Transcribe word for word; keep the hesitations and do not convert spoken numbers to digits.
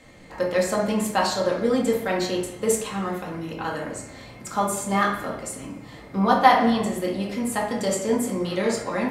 But there's something special that really differentiates this camera from the others. It's called snap focusing. And what that means is that you can set the distance in meters or in